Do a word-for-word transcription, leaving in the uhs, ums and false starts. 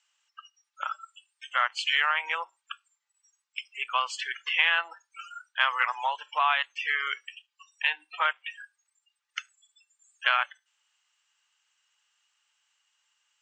start steering angle equals to ten, and we're going to multiply it to input dot